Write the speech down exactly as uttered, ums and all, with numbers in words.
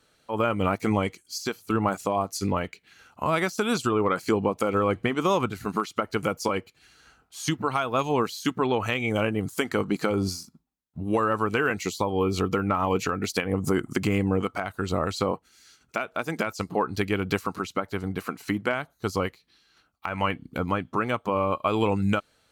tell them, and I can like sift through my thoughts and like, oh, I guess it is really what I feel about that. Or like maybe they'll have a different perspective that's like super high level or super low hanging that I didn't even think of, because wherever their interest level is or their knowledge or understanding of the, the game or the Packers are. So that, I think that's important to get a different perspective and different feedback. Cause like I might, I might bring up a, a little nut